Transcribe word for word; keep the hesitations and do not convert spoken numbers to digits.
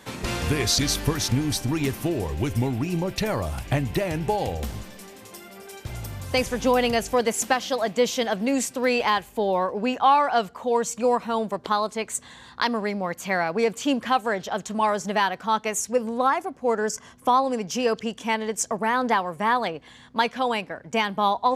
This is First News three at four with Marie Martera and Dan Ball. Thanks for joining us for this special edition of News three at four. We are, of course, your home for politics. I'm Marie Martera. We have team coverage of tomorrow's Nevada caucus with live reporters following the G O P candidates around our valley. My co-anchor, Dan Ball,